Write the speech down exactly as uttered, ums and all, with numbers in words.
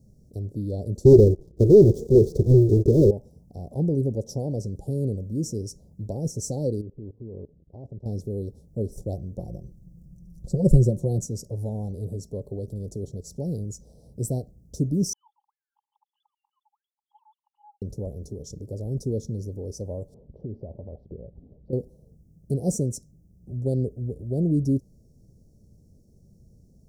and the uh, intuitive are very much forced to undergo uh, unbelievable traumas and pain and abuses by society who, who are oftentimes very, very threatened by them. So one of the things that Francis Vaughan in his book, Awakening Intuition, explains is that to be into our intuition, because our intuition is the voice of our true self, of our spirit. So in essence, when when we do